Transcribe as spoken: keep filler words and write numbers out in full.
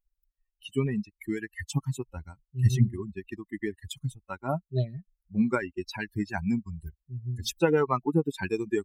기존에 이제 교회를 개척하셨다가 음. 개신교 이제 기독교 교회를 개척하셨다가 네. 뭔가 이게 잘 되지 않는 분들, 그러니까 십자가에만 꽂아도 잘 되던 데였